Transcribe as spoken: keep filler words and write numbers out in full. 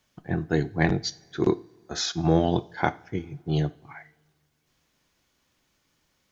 And they went to a small cafe nearby.